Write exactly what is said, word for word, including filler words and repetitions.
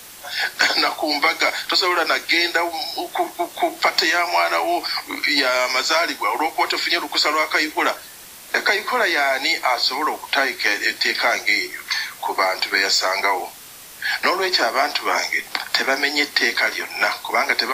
nakumbaga tosobola nagenda ku pate ya mwana wo ya mazaalibwa olwokuba tofunye lukusa lwa kayikola kayikola yaani asobola okutayika etteeka ng'eryo ku bantu be yasangawo n'olwekyo abantu bange tebamenye etteeka lyonna kubanga